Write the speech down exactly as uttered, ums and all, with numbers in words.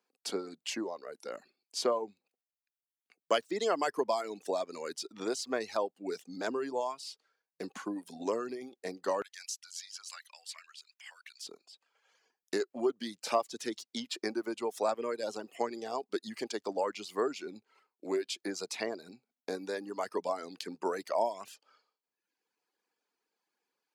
to chew on right there. So by feeding our microbiome flavonoids, this may help with memory loss, improve learning, and guard against diseases like Alzheimer's and Parkinson's. It would be tough to take each individual flavonoid, as I'm pointing out, but you can take the largest version, which is a tannin, and then your microbiome can break off